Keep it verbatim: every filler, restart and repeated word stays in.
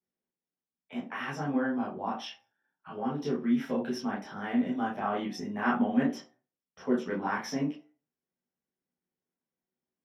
And as I'm wearing my watch, I wanted to refocus my time and my values in that moment towards relaxing